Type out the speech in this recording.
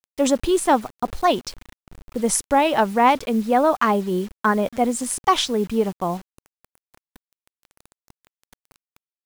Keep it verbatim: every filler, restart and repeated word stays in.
There's a piece of a plate with a spray of red and yellow ivy on it that is especially beautiful.